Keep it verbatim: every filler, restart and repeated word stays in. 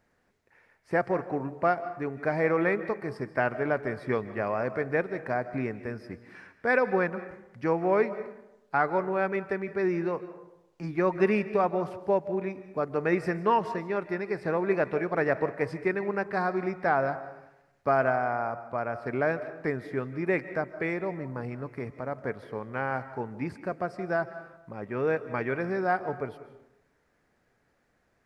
sea por culpa de un cajero lento que se tarde la atención, ya va a depender de cada cliente en sí. Pero bueno, yo voy, hago nuevamente mi pedido y yo grito a voz populi cuando me dicen, no señor, tiene que ser obligatorio para allá, porque si tienen una caja habilitada para, para hacer la atención directa, pero me imagino que es para personas con discapacidad, mayor de, mayores de edad o personas